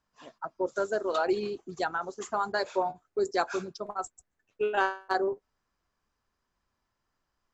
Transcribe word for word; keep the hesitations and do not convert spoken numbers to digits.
a puertas de rodar y, y llamamos esta banda de punk, pues ya fue mucho más claro